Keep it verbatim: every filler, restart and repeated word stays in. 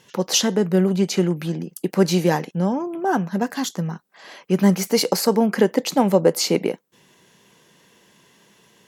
potrzebę, by ludzie cię lubili i podziwiali. No mam, chyba każdy ma. Jednak jesteś osobą krytyczną wobec siebie.